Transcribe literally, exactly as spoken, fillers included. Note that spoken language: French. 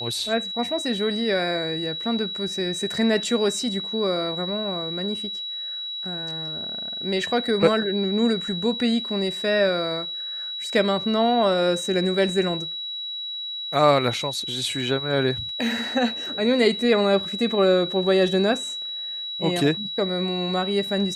Moi aussi. Ouais, c'est- franchement, c'est joli. euh, Il y a plein de... po- C'est c'est très nature aussi, du coup, euh, vraiment euh, magnifique. Euh, mais je crois que Ouais. moi, le- nous, le plus beau pays qu'on ait fait euh, jusqu'à maintenant, euh, c'est la Nouvelle-Zélande. Ah, la chance, j'y suis jamais allé. Ah, nous, on a été, on a profité pour le, pour le voyage de noces. Et en Ok. plus, comme mon mari est fan du